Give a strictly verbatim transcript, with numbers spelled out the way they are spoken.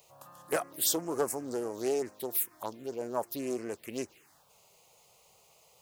Ja, sommigen vonden dat heel tof, anderen natuurlijk niet.